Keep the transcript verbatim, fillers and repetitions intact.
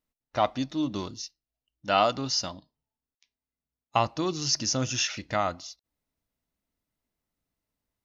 Capítulo doze. Da adoção. A todos os que são justificados,